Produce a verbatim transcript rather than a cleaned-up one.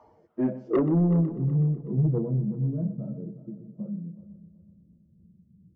It's only, only, only the one in the U S, uh, that's